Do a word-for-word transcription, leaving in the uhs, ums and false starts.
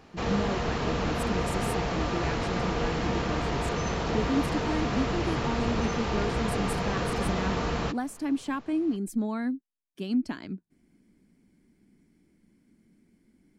Nobody wants to miss a second of the action combined with the grocery store. With Instacart, you can get all your weekly groceries in as fast as an hour. Less time shopping means more game time.